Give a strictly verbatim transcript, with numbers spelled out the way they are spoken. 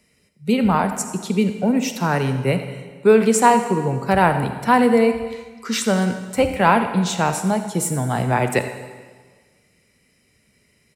bir Mart iki bin on üç tarihinde bölgesel kurulun kararını iptal ederek kışlanın tekrar inşasına kesin onay verdi.